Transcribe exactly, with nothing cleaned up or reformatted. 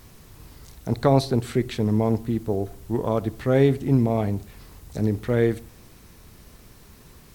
and constant friction among people who are depraved in mind and depraved